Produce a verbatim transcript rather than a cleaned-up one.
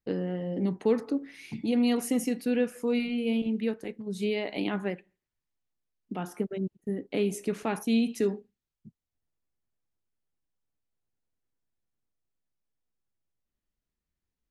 uh, no Porto, e a minha licenciatura foi em Biotecnologia em Aveiro. Basicamente é isso que eu faço. E tu?